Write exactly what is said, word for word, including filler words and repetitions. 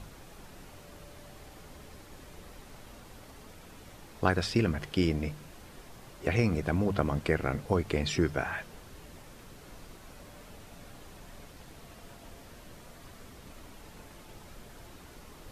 Laita silmät kiinni ja hengitä muutaman kerran oikein syvään.